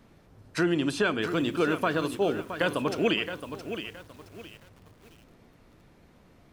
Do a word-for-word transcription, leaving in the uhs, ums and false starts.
至于你们县委和你个人犯下的错误该怎么处理？该怎么处理？该怎么处理？